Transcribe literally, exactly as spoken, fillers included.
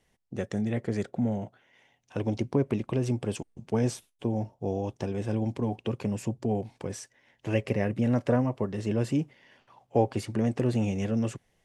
Ya tendría que ser como algún tipo de película sin presupuesto o tal vez algún productor que no supo pues recrear bien la trama, por decirlo así, o que simplemente los ingenieros no